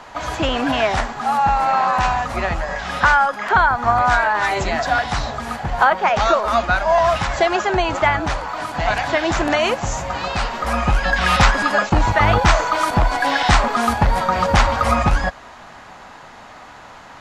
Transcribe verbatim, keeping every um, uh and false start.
team here? Uh, we don't know. Oh, come on. Yeah. Okay, cool. Show me some moves then. Show me some moves. Have you got some space?